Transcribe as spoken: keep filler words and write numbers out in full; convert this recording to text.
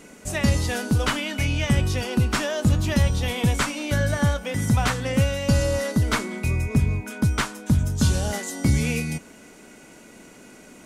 Section, flowing the action, it's just attraction. I see your love, it's smiling through. Just be